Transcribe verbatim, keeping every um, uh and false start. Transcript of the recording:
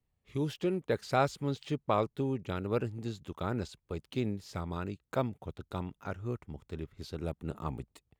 ہیوسٹن، ٹیکساسس منٛز چھِ پالتو جانورن ہٕنٛدِس دُکانس پٔتۍ کِنۍ سامانٕک کم کھۄتہٕ کم ارہأٹھ مُختٔلِف حِصہٕ لبنہٕ آمٕتۍ۔